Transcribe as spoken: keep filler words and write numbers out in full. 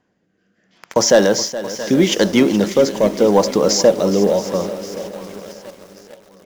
For sellers, to reach a deal in the first quarter was to accept a low offer.